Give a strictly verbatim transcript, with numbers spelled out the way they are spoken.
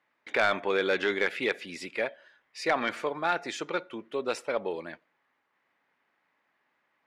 Nel campo della geografia fisica siamo informati soprattutto da Strabone.